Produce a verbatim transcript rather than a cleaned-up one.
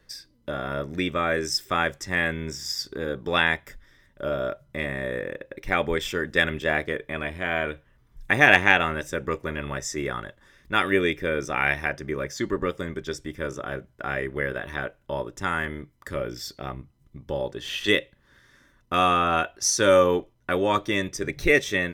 uh, Levi's five tens, uh, black, uh, and cowboy shirt, denim jacket, and I had I had a hat on that said Brooklyn N Y C on it. Not really because I had to be like super Brooklyn, but just because I I wear that hat all the time because I'm bald as shit. Uh, so I walk into the kitchen